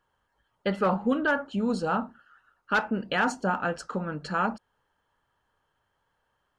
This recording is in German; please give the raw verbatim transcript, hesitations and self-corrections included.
Etwa hundert User hatten erster als Kommentar